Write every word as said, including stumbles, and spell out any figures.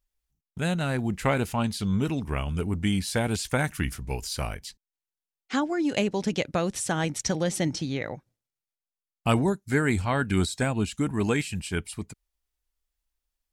Then I would try to find some middle ground that would be satisfactory for both sides. How were you able to get both sides to listen to you? I worked very hard to establish good relationships with the